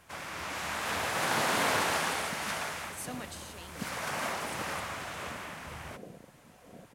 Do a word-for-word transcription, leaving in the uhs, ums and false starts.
So much shame.